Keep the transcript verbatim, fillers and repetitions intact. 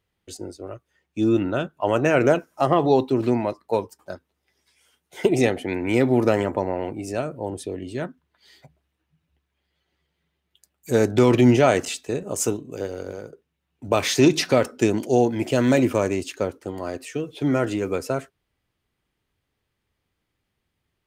sonra yığınla. Ama nereden? Aha bu oturduğum koltuktan. Ne diyeceğim şimdi? Niye buradan yapamam o izah? Onu söyleyeceğim. E, dördüncü ayet işte. Asıl e, başlığı çıkarttığım, o mükemmel ifadeyi çıkarttığım ayet şu. Sümmerciye basar.